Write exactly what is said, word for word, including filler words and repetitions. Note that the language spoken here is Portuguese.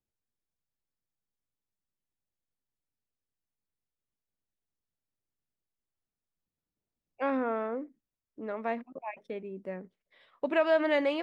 Aham. Não vai rolar, querida. O problema não é nem